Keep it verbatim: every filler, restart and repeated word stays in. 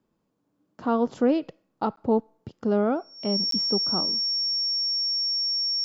Caltrate Atopiclair and Isocal